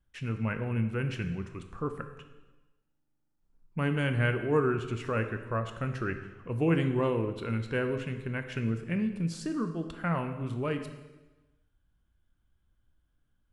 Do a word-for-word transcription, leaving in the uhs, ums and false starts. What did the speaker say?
of my own invention, which was perfect. My men had orders to strike across country, avoiding roads and establishing connection with any considerable town whose lights